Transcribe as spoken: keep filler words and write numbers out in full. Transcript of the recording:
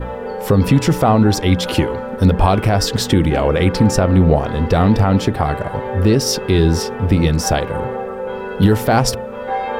From Future Founders H Q in the podcasting studio at eighteen seventy-one in downtown Chicago, this is The Insider. Your fast